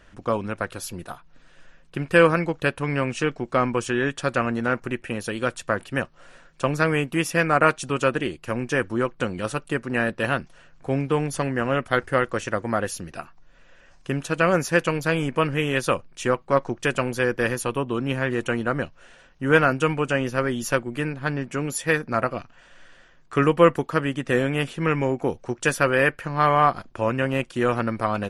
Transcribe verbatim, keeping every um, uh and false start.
부가 오늘 밝혔습니다. 김태우 한국 대통령실 국가안보실 일 차장은 이날 브리핑에서 이같이 밝히며 정상회의 뒤 세 나라 지도자들이 경제, 무역 등 여섯 개 분야에 대한 공동 성명을 발표할 것이라고 말했습니다. 김 차장은 새 정상이 이번 회의에서 지역과 국제 정세에 대해서도 논의할 예정이라며 유엔 안전보장이사회 이사국인 한일 중 세 나라가 글로벌 복합위기 대응에 힘을 모으고 국제사회의 평화와 번영에 기여하는 방안에